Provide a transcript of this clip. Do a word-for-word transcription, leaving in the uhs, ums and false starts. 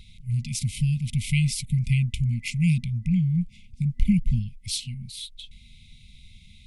Red is the part of the face to contain too much red and blue, then purple is used.